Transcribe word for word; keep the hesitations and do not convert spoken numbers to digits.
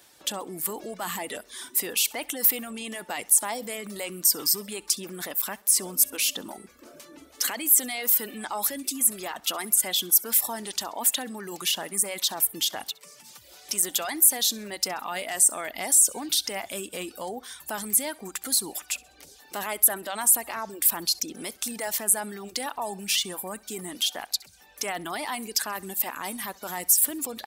Uwe Oberheide für Speckle-Phänomene bei zwei Wellenlängen zur subjektiven Refraktionsbestimmung. Traditionell finden auch in diesem Jahr Joint Sessions befreundeter ophthalmologischer Gesellschaften statt. Diese Joint Session mit der I S R S und der A A O waren sehr gut besucht. Bereits am Donnerstagabend fand die Mitgliederversammlung der Augenchirurginnen statt. Der neu eingetragene Verein hat bereits fünfundachtzig